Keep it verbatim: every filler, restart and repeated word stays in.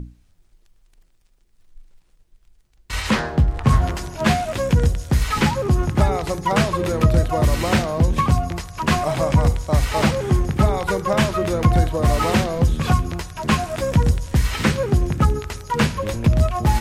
Pounds and pounds of them will take about a miles. Pounds and pounds of them will take about a miles.